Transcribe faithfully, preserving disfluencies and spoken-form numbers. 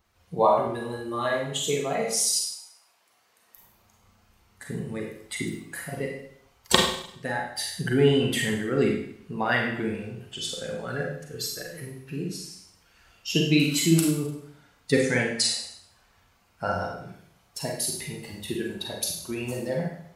watermelon lime shave ice. Couldn't wait to cut it. That green turned really lime green, just what I wanted. There's that end piece. Should be two different um, types of pink and two different types of green in there.